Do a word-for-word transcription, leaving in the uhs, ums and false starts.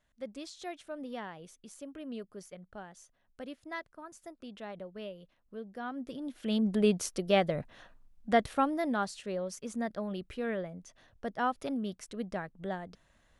The discharge from the eyes is simply mucus and pus, but if not constantly dried away, will gum the inflamed lids together. That from the nostrils is not only purulent, but often mixed with dark blood.